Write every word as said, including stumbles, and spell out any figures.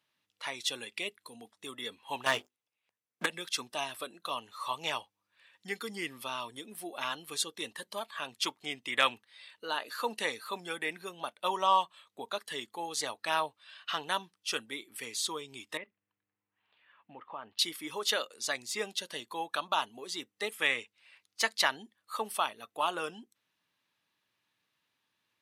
thay cho lời kết của mục tiêu điểm hôm nay. Đất nước chúng ta vẫn còn khó nghèo, nhưng cứ nhìn vào những vụ án với số tiền thất thoát hàng chục nghìn tỷ đồng, lại không thể không nhớ đến gương mặt âu lo của các thầy cô dẻo cao hàng năm chuẩn bị về xuôi nghỉ Tết. Một khoản chi phí hỗ trợ dành riêng cho thầy cô cắm bản mỗi dịp Tết về chắc chắn không phải là quá lớn.